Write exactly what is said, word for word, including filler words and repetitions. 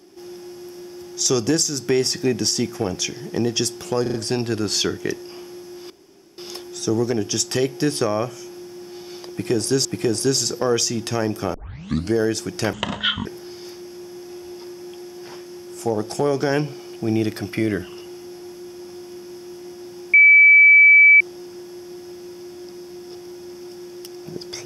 So this is basically the sequencer, and it just plugs into the circuit. So we're going to just take this off because this because this is R C time constant. It varies with temperature. For a coil gun, we need a computer.